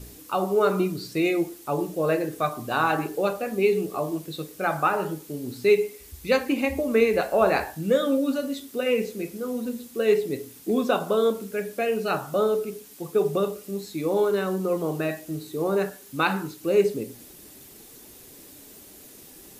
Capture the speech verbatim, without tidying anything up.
algum amigo seu, algum colega de faculdade ou até mesmo alguma pessoa que trabalha junto com você já te recomenda, olha, não usa displacement, não usa displacement, usa bump, prefere usar bump, porque o bump funciona, o normal map funciona, mais displacement.